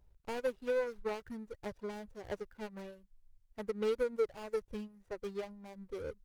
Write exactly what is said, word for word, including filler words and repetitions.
All the heroes welcomed Atalanta as a comrade, and the maiden did all the things that the young men did.